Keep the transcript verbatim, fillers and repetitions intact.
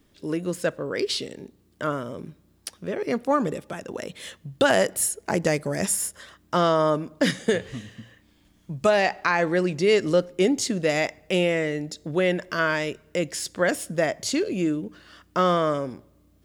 legal separation. Um, very informative, by the way. But I digress. Um, but I really did look into that. And when I expressed that to you, um,